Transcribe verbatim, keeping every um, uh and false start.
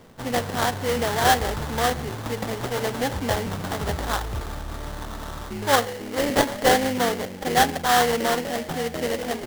In the constant awareness merges with the movement of the heart. Fourth, with the standing mode, connect all emotions to the